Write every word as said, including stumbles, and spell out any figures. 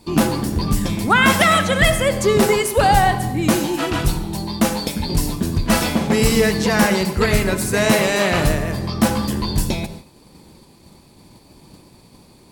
Why don't you listen to these words, please? Be a giant grain of sand.